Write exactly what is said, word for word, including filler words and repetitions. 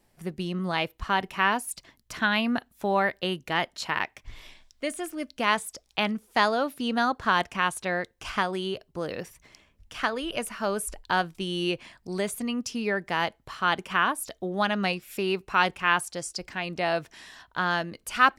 The Beam Life podcast, time for a gut check. This is with guest and fellow female podcaster, Kelly Bluth. Kelly is host of the Listening to Your Gut podcast, one of my fave podcasts just to kind of um, tap